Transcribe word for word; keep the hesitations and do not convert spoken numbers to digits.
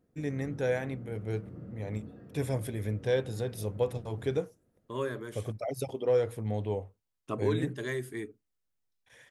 ان انت يعني ب... ب... يعني بتفهم في الايفنتات ازاي تظبطها وكده. اه يا باشا. فكنت عايز اخد رايك في الموضوع. طب قول لي انت فاهمني؟ جاي في ايه؟